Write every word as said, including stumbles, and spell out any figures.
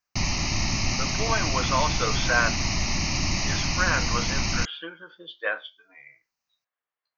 The boy was also saddened. His friend was in pursuit of his destiny.